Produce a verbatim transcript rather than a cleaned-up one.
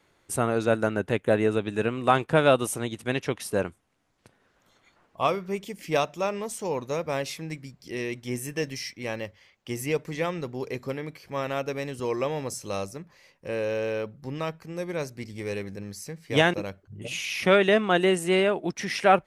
Sana özelden de tekrar yazabilirim. Langkawi Adası'na gitmeni çok isterim. Abi peki fiyatlar nasıl orada? Ben şimdi bir e, gezi de düş yani gezi yapacağım da bu ekonomik manada beni zorlamaması lazım. Ee, bunun hakkında biraz bilgi verebilir misin? Yani Fiyatlar hakkında. şöyle Malezya'ya uçuşlar